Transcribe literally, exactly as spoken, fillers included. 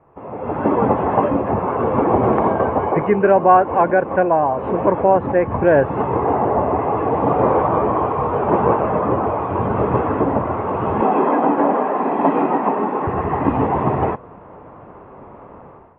Secunderabad Agartala superfast express.